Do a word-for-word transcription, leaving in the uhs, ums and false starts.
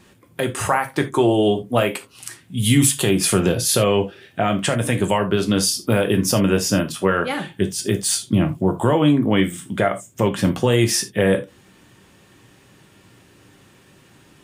a practical like use case for this. So I'm trying to think of our business uh, in some of this sense where yeah. it's, it's, you know, we're growing, we've got folks in place. Uh,